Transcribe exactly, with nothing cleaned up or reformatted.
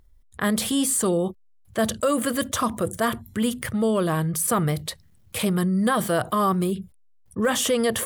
and he saw that over the top of that bleak moorland summit came another army, rushing at